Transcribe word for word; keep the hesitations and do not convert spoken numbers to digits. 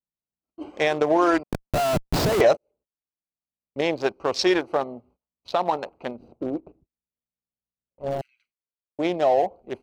And the word uh, saith means it proceeded from someone that can speak. And we know, if